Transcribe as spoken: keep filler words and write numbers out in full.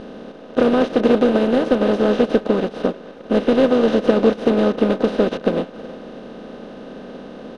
Промажьте грибы майонезом и разложите курицу. На филе выложите огурцы мелкими кусочками.